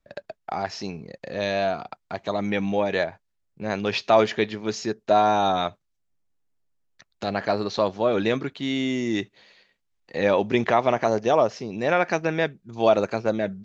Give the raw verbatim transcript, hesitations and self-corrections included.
Assim, é aquela memória, né, nostálgica de você tá, tá na casa da sua avó. Eu lembro que é, eu brincava na casa dela, assim, nem era na casa da minha avó, era da casa da minha